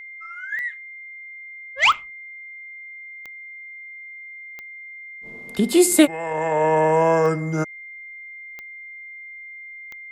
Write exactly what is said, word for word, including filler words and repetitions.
Did you say?